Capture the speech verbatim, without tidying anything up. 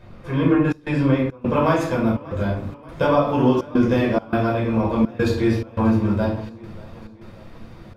Film industries में compromise करना पड़ता है, तब आपको रोल्स मिलते हैं, गाना गाने के मौका मिलते हैं, स्टेज परफॉर्मेंस मिलता है।